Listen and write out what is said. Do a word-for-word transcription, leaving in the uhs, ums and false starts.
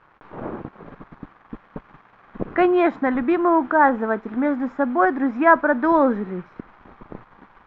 Конечно, любимый указыватель. Между собой друзья продолжились.